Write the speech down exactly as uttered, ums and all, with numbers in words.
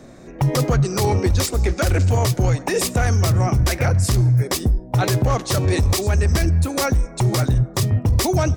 Nobody know me, just like a very poor boy. This time around, I got you, baby. I dey pop chopping, who want the men to wally, to wally. Who want